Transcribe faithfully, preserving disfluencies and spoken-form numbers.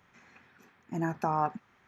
And I thought,